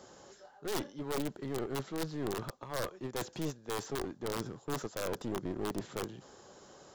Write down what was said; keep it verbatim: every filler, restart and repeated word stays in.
Wait, it will, it will influence you. How? If there's peace, there's so, the whole society will be very different.